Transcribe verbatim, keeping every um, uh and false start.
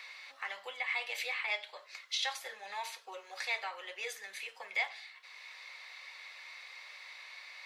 على كل حاجة في حياتكم. الشخص المنافق والمخادع واللي بيظلم فيكم ده